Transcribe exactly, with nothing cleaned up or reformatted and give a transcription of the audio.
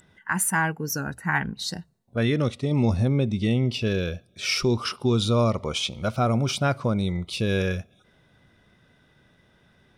اثرگذارتر میشه. و یه نکته مهم دیگه این که شکرگزار باشیم و فراموش نکنیم که